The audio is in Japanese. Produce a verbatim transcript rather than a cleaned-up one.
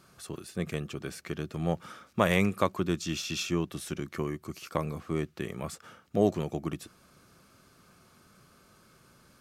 そうですね、顕著ですけれども、まあ、遠隔で実施しようとする教育機関が増えています。多くの国立